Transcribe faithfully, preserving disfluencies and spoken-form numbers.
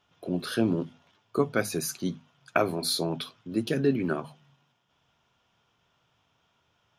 Contre Raymond Kopacevski, avant-centre des cadets du Nord.